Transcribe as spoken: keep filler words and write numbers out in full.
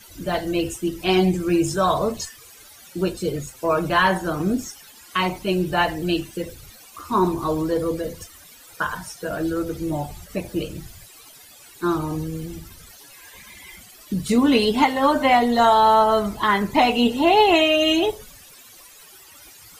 that makes the end result, which is orgasms, I think that makes it come a little bit faster, a little bit more quickly. Um, Julie, hello there, love. And Peggy, hey.